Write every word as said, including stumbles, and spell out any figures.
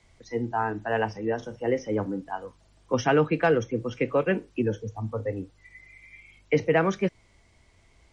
presentan para las ayudas sociales haya aumentado. Cosa lógica en los tiempos que corren y los que están por venir. Esperamos que